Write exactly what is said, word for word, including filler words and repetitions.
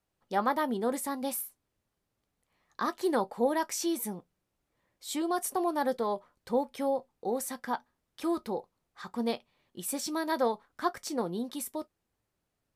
山田実さんです。秋の行楽シーズン。週末ともなると東京、大阪、京都、箱根、伊勢志摩など各地の人気スポット